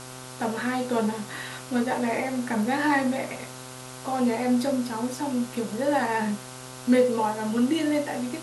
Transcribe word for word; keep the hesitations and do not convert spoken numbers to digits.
tầm hai tuần à. Mà dạo này em cảm giác hai mẹ con nhà em trông cháu xong kiểu rất là mệt mỏi và muốn điên lên, tại vì cái